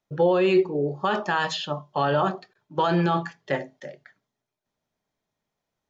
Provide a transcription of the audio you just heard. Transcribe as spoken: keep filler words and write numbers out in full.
bolygó hatása alatt vannak tettek.